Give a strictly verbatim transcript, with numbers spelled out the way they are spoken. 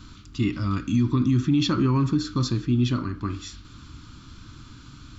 okay uh you con~ you finish up your one first cause I finish up my points